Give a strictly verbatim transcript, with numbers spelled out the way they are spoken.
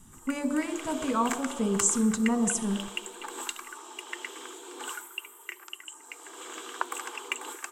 We agreed that the awful face seemed to menace her.